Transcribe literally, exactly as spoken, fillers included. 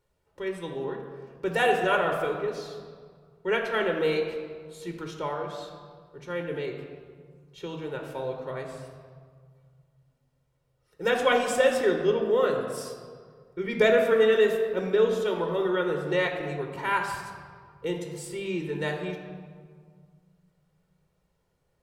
Praise the Lord. But that is not our focus. We're not trying to make superstars. We're trying to make children that follow Christ. And that's why he says here, little ones. It would be better for him if a millstone were hung around his neck and he were cast into the sea than that he